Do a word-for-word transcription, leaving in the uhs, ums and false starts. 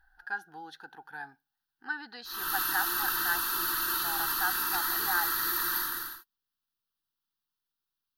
Подкаст «Булочка True Crime». Мы ведущие подкаста Настя и Ксюша, рассказываем вам реальность.